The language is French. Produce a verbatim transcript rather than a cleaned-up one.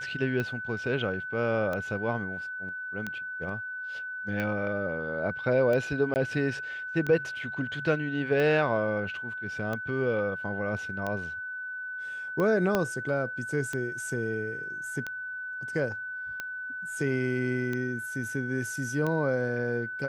ce qu'il a eu à son procès, j'arrive pas à savoir, mais bon, c'est pas mon problème, tu te diras. Mais euh, après, ouais, c'est dommage, c'est c'est bête, tu coules tout un univers, euh, je trouve que c'est un peu, euh, enfin voilà, c'est naze. Ouais, non, c'est clair. Puis tu sais, c'est, c'est, c'est, en tout cas, c'est, c'est, c'est des décisions. euh, quand-